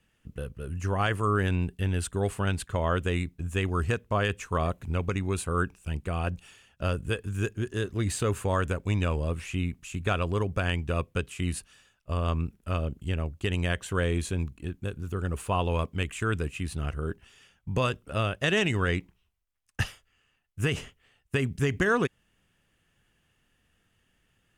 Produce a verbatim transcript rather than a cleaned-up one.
driver and, and his girlfriend's car. They they were hit by a truck. Nobody was hurt, thank God. Uh, the, the, at least so far that we know of. She she got a little banged up, but she's um, uh, you know getting X-rays, and it, they're going to follow up, make sure that she's not hurt. But uh, at any rate, they they they barely.